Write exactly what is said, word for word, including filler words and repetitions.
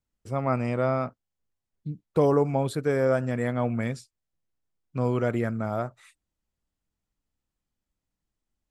De esa manera, todos los mouse se te dañarían a un mes, no durarían nada.